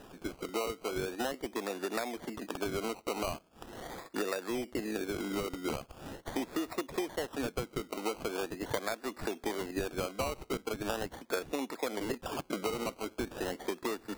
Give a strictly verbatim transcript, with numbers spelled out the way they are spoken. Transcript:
Πεντόρυκτο διασμό και την ενδυνάμωση του πρωτογενούς τομέα. Δηλαδή την γεωργία. Στη σύσκεψη θα συμμετέχει ο Υπουργός Αγροτικής Ανάπτυξης, ο κ. Γεωργιαδός, που προκειμένου να εξεταστούν τυχόν ελλείψεις που μπορούν να προσθέσει στην εξαιτία της